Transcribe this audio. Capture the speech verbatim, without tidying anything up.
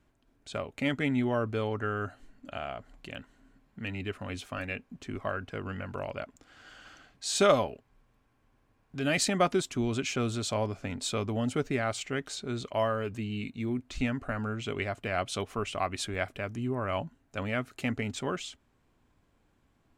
So campaign U R builder, uh, again, many different ways to find it. Too hard to remember all that. So the nice thing about this tool is it shows us all the things. So the ones with the asterisks is, are the U T M parameters that we have to have. So first, obviously, we have to have the U R L. Then we have campaign source.